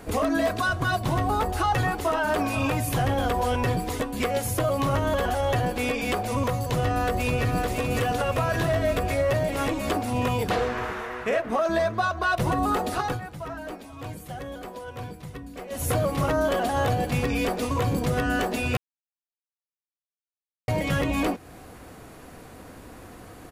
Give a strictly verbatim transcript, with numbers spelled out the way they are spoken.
भोले बाबा भूखल बानी सावन के सोमारी दुआरी जलवा लेके आईनी हो। हे भोले बाबा भूखल बानी सावन के सोमारी दुआरी।